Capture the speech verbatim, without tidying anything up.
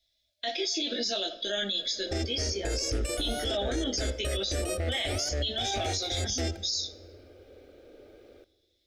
Aquests llibres electrònics de notícies inclouen els articles complets i no sols els resums.